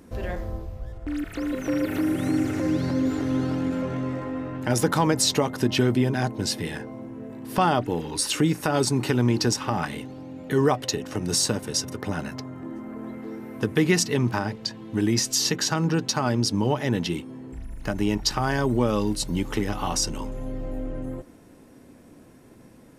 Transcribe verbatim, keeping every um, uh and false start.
Bitter. As the comet struck the Jovian atmosphere, fireballs three thousand kilometers high erupted from the surface of the planet. The biggest impact released six hundred times more energy than the entire world's nuclear arsenal.